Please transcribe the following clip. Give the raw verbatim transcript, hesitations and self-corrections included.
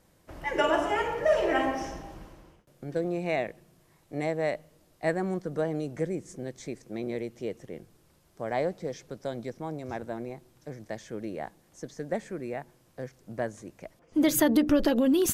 Δεν το έμαθαν πλήρας. Ndonjëherë, neve edhe mund të bëhemi gricë në çift me njëri tjetrin, por ajo që e shpëton gjithmonë një marrëdhënie është dashuria, sepse dashuria është bazike. Ndërsa dy protagonistë